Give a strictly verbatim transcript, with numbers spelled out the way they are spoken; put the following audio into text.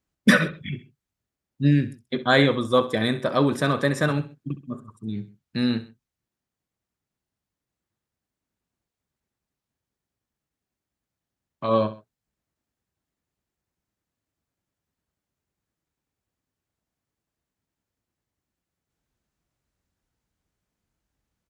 إمم، أيوه بالضبط، يعني أنت أول سنة وتاني سنة ممكن سنين، إمم. آه.